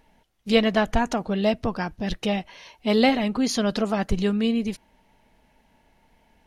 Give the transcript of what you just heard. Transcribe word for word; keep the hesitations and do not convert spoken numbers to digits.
Viene datato a quell'epoca perché è l'era in cui sono trovati gli ominidi